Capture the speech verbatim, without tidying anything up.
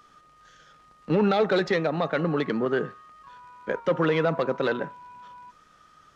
மூணு நாள் கழிச்சு எங்க அம்மா கண்ணு முழிக்கும் போது பெத்த பிள்ளைங்க தான் பக்கத்துல இல்ல.